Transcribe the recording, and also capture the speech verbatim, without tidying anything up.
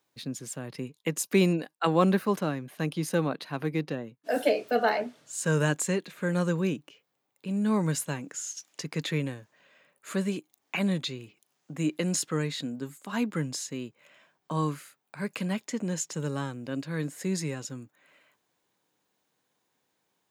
Society. It's been a wonderful time. Thank you so much. Have a good day. Okay, bye-bye. So that's it for another week. Enormous thanks to Katrina for the energy, the inspiration, the vibrancy of her connectedness to the land and her enthusiasm